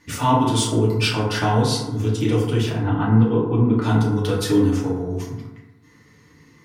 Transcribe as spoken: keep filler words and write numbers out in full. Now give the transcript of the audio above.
Die Farbe des roten Chow-Chows wird jedoch durch eine andere, unbekannte Mutation hervorgerufen.